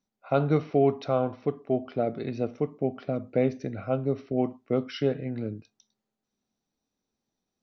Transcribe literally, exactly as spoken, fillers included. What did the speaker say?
Hungerford Town Football Club is a football club based in Hungerford, Berkshire, England.